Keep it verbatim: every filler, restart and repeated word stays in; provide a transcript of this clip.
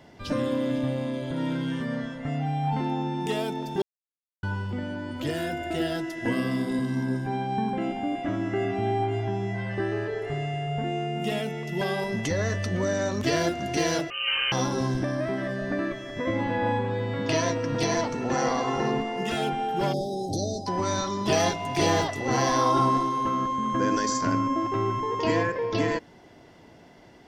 Get well, get, get well. Get well, get well, get, get well. Get, get well, get well, get well, get, get well. Then I start. Get, get.